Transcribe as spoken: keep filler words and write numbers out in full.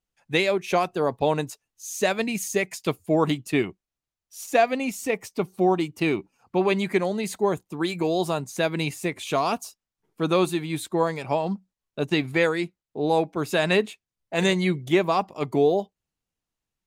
They outshot their opponents seventy-six to forty-two. seventy-six to forty-two. But when you can only score three goals on seventy-six shots, for those of you scoring at home, that's a very low percentage. And then you give up a goal